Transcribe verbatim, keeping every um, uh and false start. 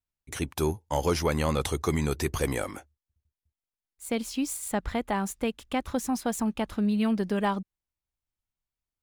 Crypto en rejoignant notre communauté premium. Celsius s'apprête à un stake quatre cent soixante-quatre millions de dollars.